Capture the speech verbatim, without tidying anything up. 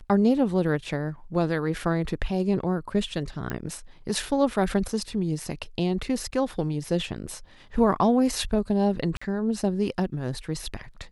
Our native literature, whether referring to pagan or Christian times, is full of references to music and to skillful musicians, who are always spoken of in terms of the utmost respect.